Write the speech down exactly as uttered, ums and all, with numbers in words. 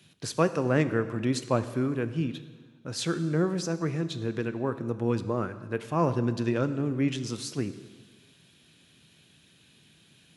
Despite the languor produced by food and heat, a certain nervous apprehension had been at work in the boy's mind and had followed him into the unknown regions of sleep.